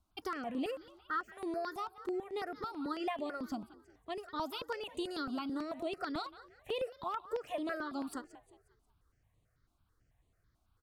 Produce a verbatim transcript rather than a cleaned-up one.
केटाहरूले आफ्नो मजा पूर्ण रूपमा मैला बनाउँछन् अनि अझै पनि तिनीहरूलाई नधोइकन फेरि अर्को खेलमा लगाउँछन्।